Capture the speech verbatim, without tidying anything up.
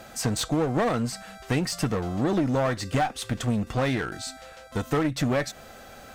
and score runs thanks to the really large gaps between players. The thirty-two X